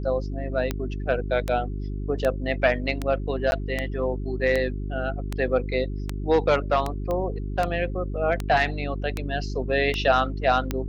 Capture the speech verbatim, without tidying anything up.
रहता है उसमें भाई कुछ घर का काम, कुछ अपने पेंडिंग वर्क हो जाते हैं जो पूरे अ, हफ्ते भर के, वो करता हूँ। तो इतना मेरे को अ, टाइम नहीं होता कि मैं सुबह शाम ध्यान दूँ